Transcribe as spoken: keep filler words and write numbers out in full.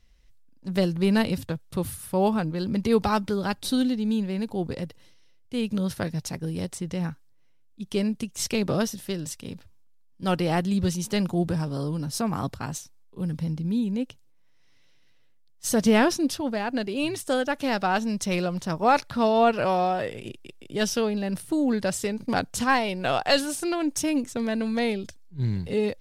valgt venner efter på forhånd, vel? Men det er jo bare blevet ret tydeligt i min vennegruppe, at det er ikke noget, folk har takket ja til der. Igen, det skaber også et fællesskab, når det er, at lige præcis den gruppe har været under så meget pres under pandemien, ikke? Så det er jo sådan to verdener. Det ene sted, der kan jeg bare sådan tale om tarotkort, og jeg så en eller anden fugl, der sendte mig et tegn, og altså sådan nogle ting, som er normalt. Mm. Øh,